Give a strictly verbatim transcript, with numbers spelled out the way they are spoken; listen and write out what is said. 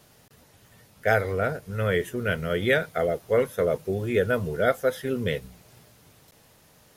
Carla no és una noia a la qual se la pugui enamorar fàcilment.